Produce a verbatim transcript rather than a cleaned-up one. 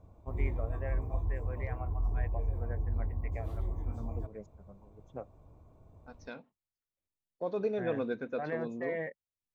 মোটামুটি দশ হাজারের মধ্যে হইলে আমার মনে হয় কক্সবাজার সিনেমাটি থেকে আমরা খুব সুন্দর মতো ঘুরে আসতে পারবো, বুঝছো? আচ্ছা, কতদিনের হ্যাঁ, জন্য যেতে চাচ্ছ তাহলে হচ্ছে বন্ধু?